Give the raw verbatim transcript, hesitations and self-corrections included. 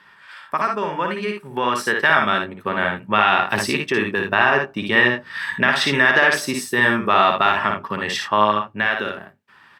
فقط به عنوان یک واسطه عمل میکنن و از یک جایی به بعد دیگه نقشی نه در سیستم و برهم کنش ها ندارن.